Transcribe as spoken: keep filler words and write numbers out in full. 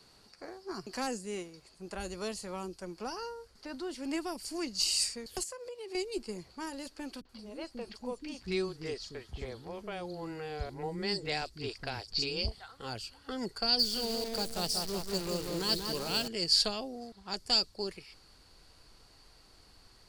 În caz de, într-adevăr, se va întâmpla, te duci undeva, fugi. Sunt binevenite, mai ales pentru tineret, pentru copii. Știu despre ce vorba, un moment de aplicație, așa, în cazul catastrofelor naturale sau atacuri